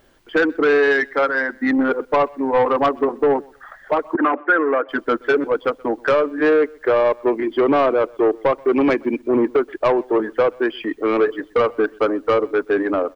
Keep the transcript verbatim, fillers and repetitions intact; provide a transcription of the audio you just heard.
Centre care din patru au rămas doar două. Fac un apel la cetățeni cu această ocazie ca aprovizionarea să o facă numai din unități autorizate și înregistrate sanitar-veterinar.